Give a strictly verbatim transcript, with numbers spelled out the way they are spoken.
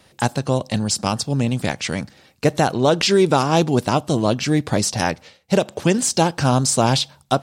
ethical, and responsible manufacturing. Get that luxury vibe without the luxury price tag. Hit up quince.com slash up.